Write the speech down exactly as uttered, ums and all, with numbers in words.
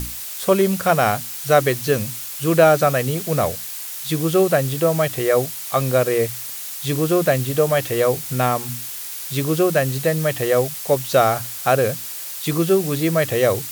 सलीम खानआ जावेदजों जुदा जानायनि उनाव जिगुजौ दाइनजिद' मायथाइयाव अंगारे, जिगुजौ दाइनजिद' मायथाइयाव नाम, जिगुजौ दाइनजिदाइन मायथाइयाव कब्जा आरो जिगुजौ गुजि मायथाइयाव